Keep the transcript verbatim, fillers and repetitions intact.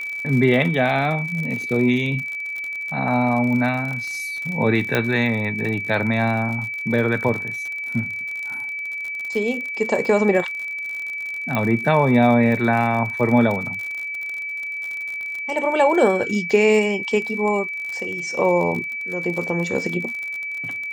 Bien, ya estoy a unas horitas de dedicarme a ver deportes. Sí, ¿qué, ta- qué vas a mirar? Ahorita voy a ver la Fórmula Uno. Ah, la Fórmula Uno. ¿Y qué, qué equipo seguís? ¿O no te importa mucho ese equipo?